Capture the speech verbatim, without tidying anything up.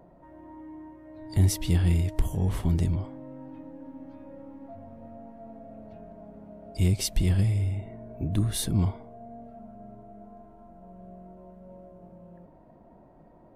Inspirez profondément et expirez doucement.